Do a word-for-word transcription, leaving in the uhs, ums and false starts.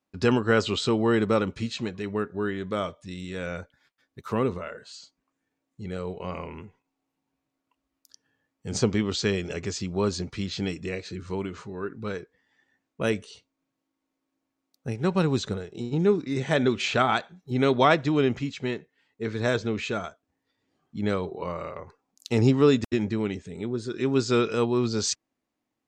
the Democrats were so worried about impeachment, they weren't worried about the uh, the coronavirus. You know, um, and some people are saying, I guess he was impeached and they, they actually voted for it. But like, like nobody was going to, you know, it had no shot. You know, why do an impeachment if it has no shot? You know, uh, and he really didn't do anything. It was it was a it was a